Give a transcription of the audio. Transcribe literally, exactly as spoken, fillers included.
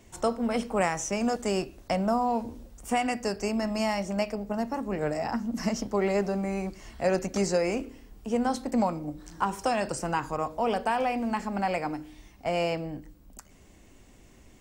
Αυτό που με έχει κουράσει είναι ότι ενώ φαίνεται ότι είμαι μια γυναίκα που περνάει πάρα πολύ ωραία, έχει πολύ έντονη ερωτική ζωή, γεννάω σπίτι μόνη μου. Αυτό είναι το στενάχωρο. Όλα τα άλλα είναι να είχαμε να λέγαμε. Ε,